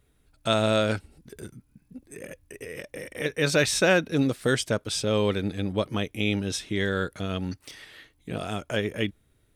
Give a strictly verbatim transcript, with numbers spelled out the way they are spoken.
Uh, as I said in the first episode, and, and what my aim is here, um, you know, I, I